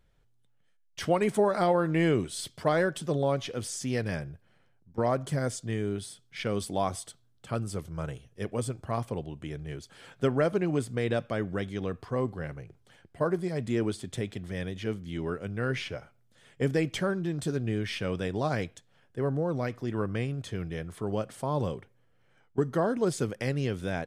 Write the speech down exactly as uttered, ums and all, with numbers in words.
twenty-four hour news. Prior to the launch of C N N, broadcast news shows lost tons of money. It wasn't profitable to be in news. The revenue was made up by regular programming. Part of the idea was to take advantage of viewer inertia. If they turned into the news show they liked, they were more likely to remain tuned in for what followed. Regardless of any of that,